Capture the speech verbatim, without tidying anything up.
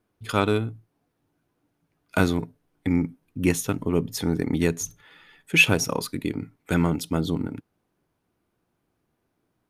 Grade also, im Gestern oder beziehungsweise im Jetzt für Scheiße ausgegeben, wenn man's mal so nimmt.